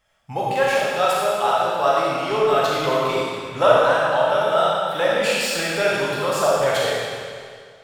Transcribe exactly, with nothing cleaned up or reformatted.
મુખ્ય શંકાસ્પદ આતંકવાદી neo Nazi ટોળકી blood and ઓનરના Flemish splinter જૂથનો સભ્ય છે.